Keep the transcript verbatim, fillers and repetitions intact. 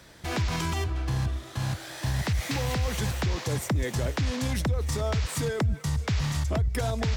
Может, кто-то снега и не ждет совсем, а кому